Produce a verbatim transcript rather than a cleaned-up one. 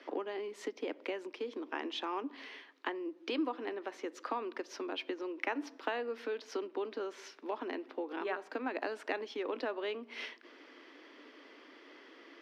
oder in die City App Gelsenkirchen reinschauen. An dem Wochenende, was jetzt kommt, gibt es zum Beispiel so ein ganz prall gefülltes und buntes Wochenendprogramm. Ja. Das können wir alles gar nicht hier unterbringen.